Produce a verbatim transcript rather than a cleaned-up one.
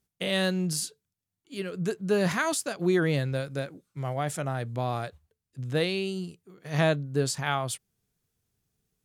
and you know, the the house that we're in, that that my wife and I bought, they had this house